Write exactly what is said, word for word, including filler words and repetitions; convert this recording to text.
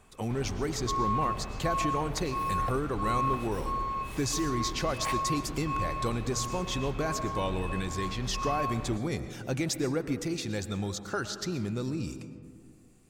owner's racist remarks captured on tape and heard around the world. The series charts the tape's impact on a dysfunctional basketball organization striving to win against their reputation as the most cursed team in the league.